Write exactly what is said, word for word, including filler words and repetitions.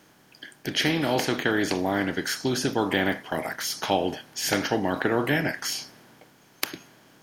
The chain also carries a line of exclusive organic products called Central Market Organics.